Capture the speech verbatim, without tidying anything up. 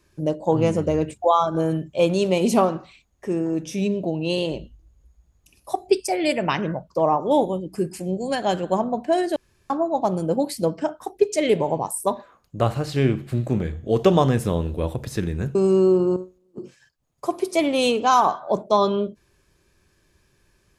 근데 거기에서 음, 내가 좋아하는 애니메이션 그 주인공이 커피 젤리를 많이 먹더라고. 그래서 그 궁금해가지고 한번 편의점 사 먹어봤는데 혹시 너 펴- 커피 젤리 먹어봤어? 나 사실 궁금해. 어떤 만화에서 나오는 거야, 커피 젤리는? 그 커피 젤리가 어떤